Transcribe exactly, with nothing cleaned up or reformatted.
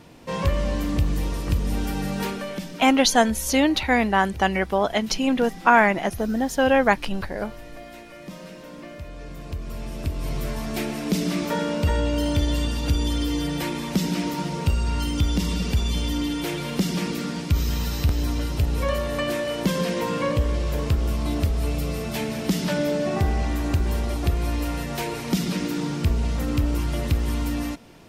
Anderson soon turned on Thunderbolt and teamed with Arn as the Minnesota Wrecking Crew.